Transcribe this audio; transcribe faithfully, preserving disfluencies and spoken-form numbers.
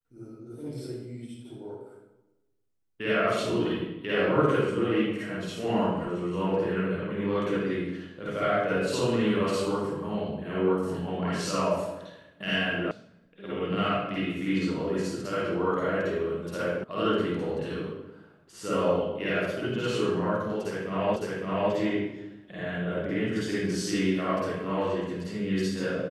the, the things they used to work. Yeah, absolutely. Yeah, work has really transformed as a result of the internet. When you look at the the fact that so many of us work from home, and I work from home myself, and it would not be feasible, at least the type of work I do and the type other people do. So yeah, it's been just a remarkable technology, technology, and uh, it'd be interesting to see how technology continues to